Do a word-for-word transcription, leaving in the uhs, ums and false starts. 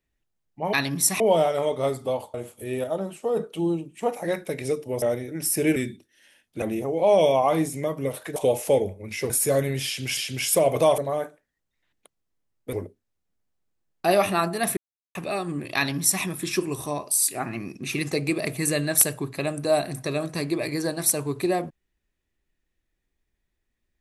ما هو يعني مساحة. هو يعني هو جهاز ضغط عارف ايه يعني شويه شويه حاجات تجهيزات بسيطه يعني السرير. يعني هو اه عايز مبلغ كده توفره ونشوف بس يعني مش مش مش صعب تعرف معاك. ايوه احنا عندنا في بقى م- يعني مساحة ما فيش شغل خاص، يعني مش ان انت تجيب اجهزة لنفسك والكلام ده. انت لو انت هتجيب اجهزة لنفسك وكده